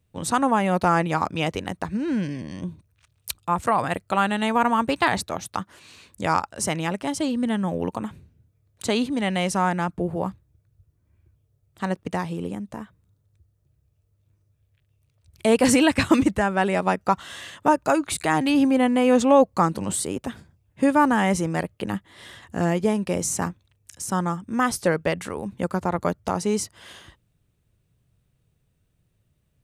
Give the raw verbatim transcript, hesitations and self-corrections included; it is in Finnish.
kun sanomaan jotain ja mietin, että hmm, afroamerikkalainen ei varmaan pitäisi tosta. Ja sen jälkeen se ihminen on ulkona. Se ihminen ei saa enää puhua. Hänet pitää hiljentää. Eikä silläkään ole mitään väliä, vaikka, vaikka yksikään ihminen ei olisi loukkaantunut siitä. Hyvänä esimerkkinä ää, Jenkeissä sana master bedroom, joka tarkoittaa siis